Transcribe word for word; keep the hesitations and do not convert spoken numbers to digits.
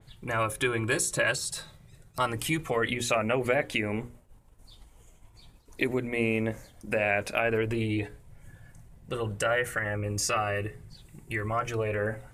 Now if doing this test, on the Q port you saw no vacuum, it would mean that either the little diaphragm inside your modulator